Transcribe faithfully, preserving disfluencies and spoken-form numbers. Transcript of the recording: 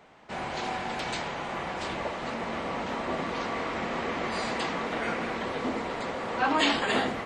Vámonos.